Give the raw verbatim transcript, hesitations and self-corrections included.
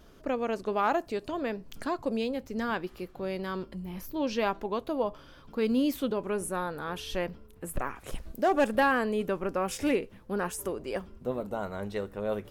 Upravo razgovarati o tome kako mijenjati navike koje nam ne služe, a pogotovo koje nisu dobro za naše zdravlje. Dobar dan i dobrodošli u naš studio. Dobar dan, Anđelka, veliki